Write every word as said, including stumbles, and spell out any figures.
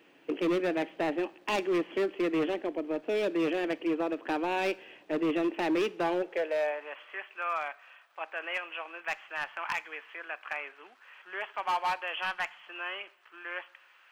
une clinique de vaccination à Greenfield. Il y a des gens qui n'ont pas de voiture, des gens avec les heures de travail, euh, des jeunes familles. Donc, le, le six là, euh, va tenir une journée de vaccination à Greenfield le treize août. Plus on va avoir de gens vaccinés, plus